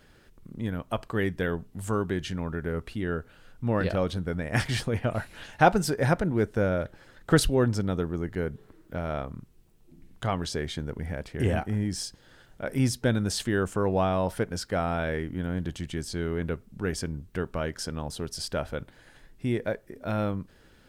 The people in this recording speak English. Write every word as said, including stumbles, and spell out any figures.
you know, upgrade their verbiage in order to appear more yeah. intelligent than they actually are. Happens. It happened with uh, Chris Warden's another really good um, conversation that we had here. Yeah. He's uh, he's been in the sphere for a while, fitness guy, you know, into jiu-jitsu, into racing dirt bikes and all sorts of stuff. And he, uh, um,